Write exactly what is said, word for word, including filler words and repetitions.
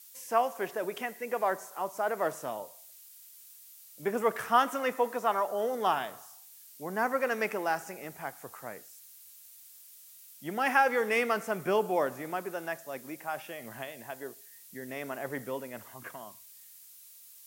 selfish that we can't think of our, outside of ourselves. Because we're constantly focused on our own lives, we're never going to make a lasting impact for Christ. You might have your name on some billboards. You might be the next like Li Ka-shing, right? And have your, your name on every building in Hong Kong.